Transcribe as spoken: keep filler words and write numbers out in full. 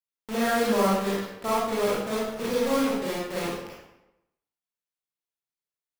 Mary Margaret, popular, but it is one of them things.